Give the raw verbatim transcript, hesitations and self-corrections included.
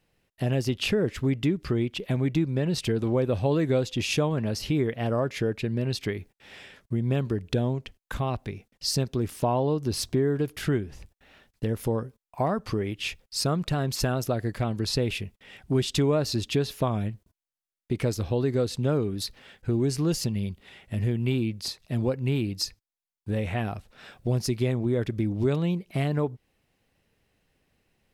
And as a church, we do preach and we do minister the way the Holy Ghost is showing us here at our church and ministry. Remember, don't copy. Simply follow the Spirit of truth. Therefore, our preach sometimes sounds like a conversation, which to us is just fine, because the Holy Ghost knows who is listening and who needs and what needs they have. Once again, we are to be willing and obedient.